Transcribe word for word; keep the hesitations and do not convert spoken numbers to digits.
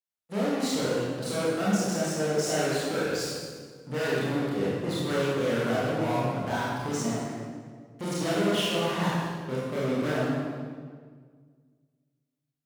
Very short, sort of unsuccessful side spurs. Very wounded, his gray hair rather long on the back of his neck. His yellowish straw hat with curly brim.